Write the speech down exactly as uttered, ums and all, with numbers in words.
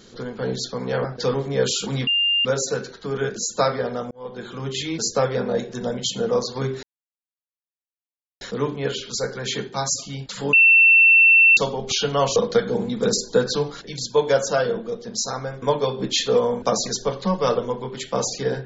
o którym Pani wspomniała, to również uniwersytet, który stawia na młodych ludzi, stawia na ich dynamiczny rozwój. Również w zakresie pasji twórczej sobą przynoszą do tego uniwersytetu i wzbogacają go tym samym. Mogą być to pasje sportowe, ale mogą być pasje